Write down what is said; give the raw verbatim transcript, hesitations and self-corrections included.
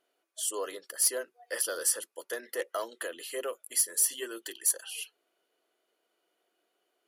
Su orientación es la de ser potente aunque ligero y sencillo de utilizar.